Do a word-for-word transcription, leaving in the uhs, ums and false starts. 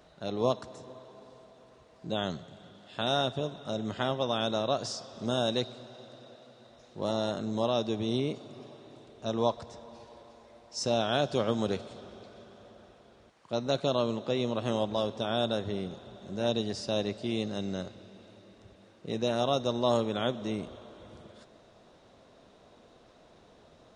الوقت. نعم. حافظ المحافظة على رأس مالك، والمراد به الوقت ساعات عمرك. قد ذكر ابن القيم رحمه الله تعالى في مدارج السالكين أن إذا أراد الله بالعبد